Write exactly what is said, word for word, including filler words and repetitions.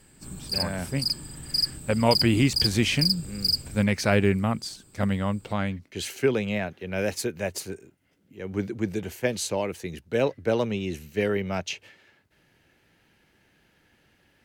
I'm starting yeah. to think that might be his position mm. for the next eighteen months, coming on, playing. Because filling out, you know, that's it. That's a, you know, with with the defence side of things. Bell, Bellamy is very much